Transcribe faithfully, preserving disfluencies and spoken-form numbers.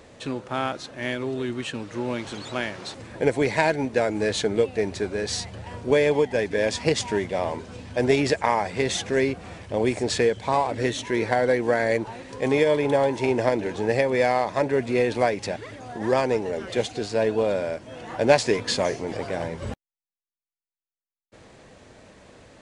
Original parts and all the original drawings and plans. And if we hadn't done this and looked into this, where would they be? As history gone. And these are history, and we can see a part of history, how they ran in the early nineteen hundreds, and here we are a hundred years later, running them just as they were. And that's the excitement again.